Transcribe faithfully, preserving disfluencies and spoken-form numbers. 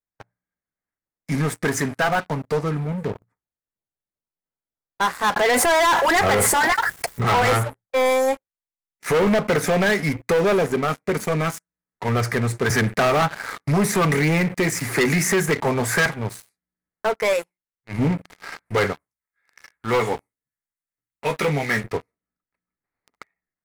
y los presentaba con todo el mundo. Ajá, pero eso era una persona o es eh... fue una persona y todas las demás personas con las que nos presentaba muy sonrientes y felices de conocernos. Ok. Uh-huh. Bueno, luego, otro momento.